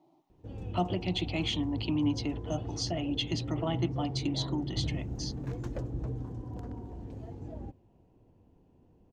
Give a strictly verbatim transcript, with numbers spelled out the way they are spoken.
Public education in the community of Purple Sage is provided by two school districts.